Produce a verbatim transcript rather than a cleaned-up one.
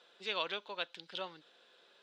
이제 어려울 것 같은 그런